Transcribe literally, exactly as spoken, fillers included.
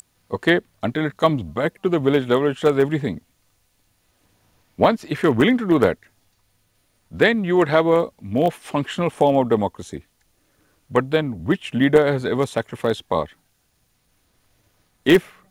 okay, until it comes back to the village level which does everything. Once, if you are willing to do that, then you would have a more functional form of democracy. But then which leader has ever sacrificed power? If